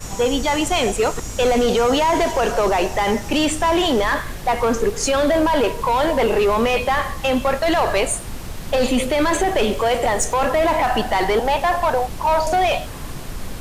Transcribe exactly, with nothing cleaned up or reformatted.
de Villavicencio, el anillo vial de Puerto Gaitán Cristalina, la construcción del malecón del río Meta en Puerto López, el sistema estratégico de transporte de la capital del Meta por un costo de